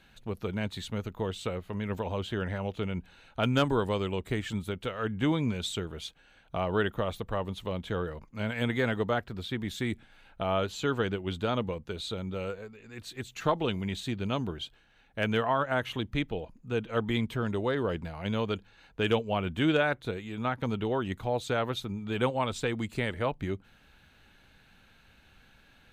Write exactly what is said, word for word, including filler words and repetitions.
with uh, Nancy Smith, of course, uh, from Interval House here in Hamilton, and a number of other locations that are doing this service uh, right across the province of Ontario. And, and again, I go back to the C B C uh, survey that was done about this, and uh, it's it's troubling when you see the numbers. And there are actually people that are being turned away right now. I know that they don't want to do that. Uh, you knock on the door, you call Savvis, and they don't want to say, we can't help you.